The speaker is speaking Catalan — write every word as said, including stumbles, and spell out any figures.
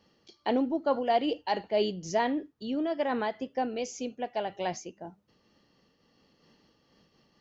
en un vocabulari arcaïtzant i una gramàtica més simple que la clàssica.